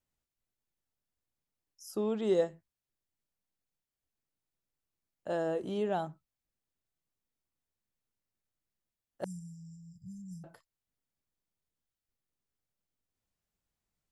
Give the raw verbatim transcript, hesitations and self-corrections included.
Suriye, e, İran, Irak,